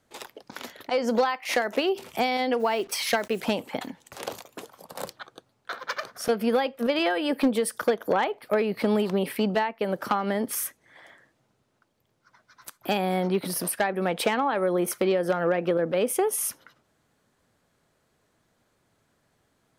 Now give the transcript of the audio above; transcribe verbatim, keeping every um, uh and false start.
I use a black Sharpie and a white Sharpie paint pen. So if you like the video, you can just click like, or you can leave me feedback in the comments. And you can subscribe to my channel. I release videos on a regular basis.